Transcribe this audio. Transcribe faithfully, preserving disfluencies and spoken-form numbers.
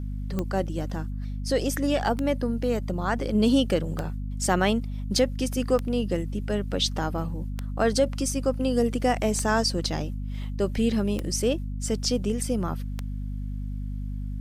دھوکہ دیا تھا، سو اس لیے اب میں تم پہ اعتماد نہیں کروں گا۔ سامعین، جب کسی کو اپنی غلطی پر پچھتاوا ہو اور جب کسی کو اپنی غلطی کا احساس ہو جائے تو پھر ہمیں اسے سچے دل سے معاف